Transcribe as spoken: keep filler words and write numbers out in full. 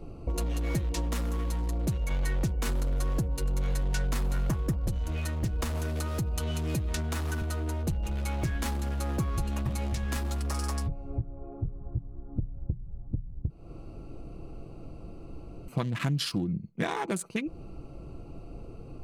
Von Handschuhen. Ja, das klingt